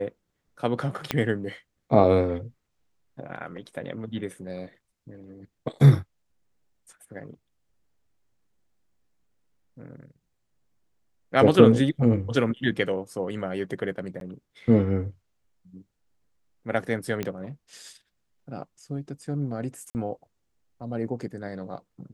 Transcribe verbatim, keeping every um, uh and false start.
株価格決めるんで。あ、うん。ああ、三木谷は無理ですね。うん、さすがに。うん、あ、もちろん、事業、うん、もちろん見るけど、そう、今言ってくれたみたいに。うんうんまあ、楽天の強みとかね。ただ、そういった強みもありつつも、あまり動けてないのが